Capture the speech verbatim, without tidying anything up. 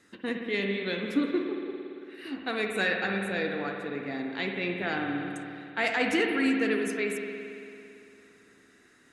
I can't even. I'm excited. I'm excited to watch it again. I think um, I, I did read that it was based